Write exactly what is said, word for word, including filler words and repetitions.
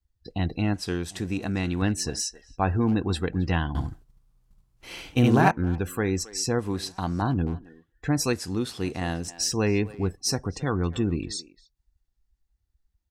and answers to the amanuensis by whom it was written down. In Latin, the phrase servus a manu translates loosely as slave with secretarial duties.